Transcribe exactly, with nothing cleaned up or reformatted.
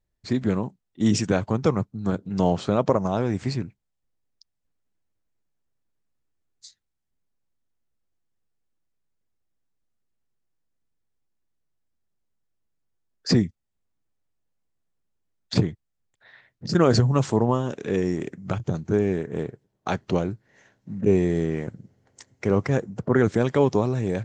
principio, ¿no? Y si te das cuenta, no, es- no, no suena para nada difícil. Sí, sí. Sí, no, esa es una forma eh, bastante eh, actual de, creo que, porque al fin y al cabo todas las ideas